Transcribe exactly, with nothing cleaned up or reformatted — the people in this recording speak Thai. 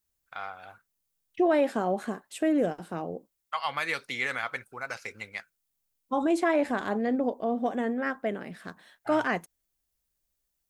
อ่าช่วยเขาค่ะช่วยเหลือเขาต้องเอาไม้เรียวตีได้ไหมครับเป็นครูนาฏศิลป์อย่างเงี้ยอ๋อไม่ใช่ค่ะอันนั้นโหโหนั้นมากไปหน่อยค่ะก็อาจอ่า